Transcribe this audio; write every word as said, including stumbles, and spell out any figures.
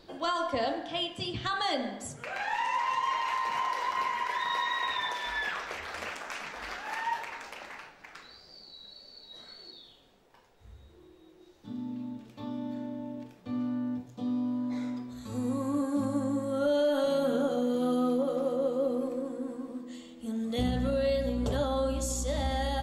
Welcome, Katie Hammond.